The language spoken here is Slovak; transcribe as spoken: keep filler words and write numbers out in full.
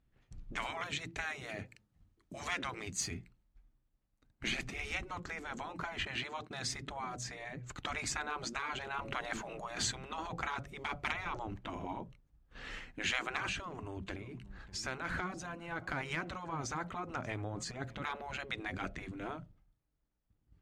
Dôležité je uvedomiť si, že tie jednotlivé vonkajšie životné situácie, v ktorých sa nám zdá, že nám to nefunguje, sú mnohokrát iba prejavom toho, že v našom vnútri sa nachádza nejaká jadrová základná emócia, ktorá môže byť negatívna